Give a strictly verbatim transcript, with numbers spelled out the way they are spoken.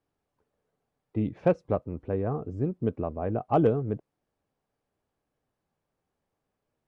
Die Festplattenplayer sind mittlerweile alle mit